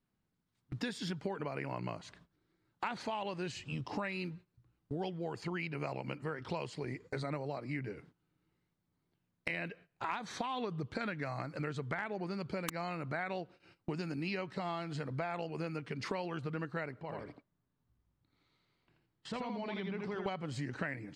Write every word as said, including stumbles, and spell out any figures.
But this is important about Elon Musk. I follow this Ukraine World War Three development very closely, as I know a lot of you do. And I've followed the Pentagon, and there's a battle within the Pentagon and a battle within the neocons and a battle within the controllers of the Democratic Party. Some of them want to give nuclear weapons to Ukrainians.